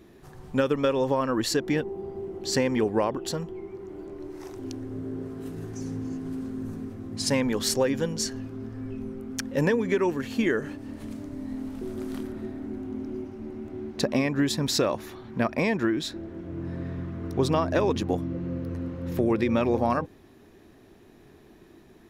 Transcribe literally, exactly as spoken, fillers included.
Another Medal of Honor recipient, Samuel Robertson. Samuel Slavens. And then we get over here to Andrews himself. Now Andrews was not eligible for the Medal of Honor.